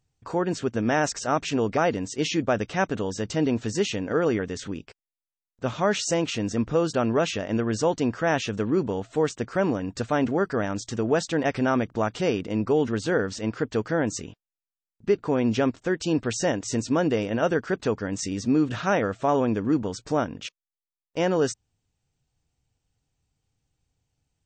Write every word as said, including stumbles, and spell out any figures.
in accordance with the masks optional guidance issued by the capital's attending physician earlier this week. The harsh sanctions imposed on Russia and the resulting crash of the ruble forced the Kremlin to find workarounds to the Western economic blockade in gold reserves and cryptocurrency. Bitcoin jumped thirteen percent since Monday and other cryptocurrencies moved higher following the ruble's plunge. Analysts